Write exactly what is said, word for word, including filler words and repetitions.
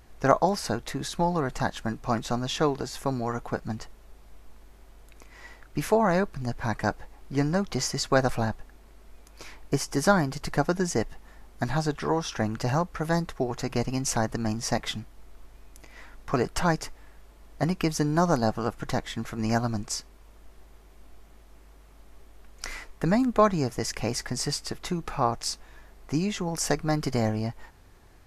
There are also two smaller attachment points on the shoulders for more equipment. Before I open the pack up, you'll notice this weather flap. It's designed to cover the zip and has a drawstring to help prevent water getting inside the main section. Pull it tight and it gives another level of protection from the elements. The main body of this case consists of two parts, the usual segmented area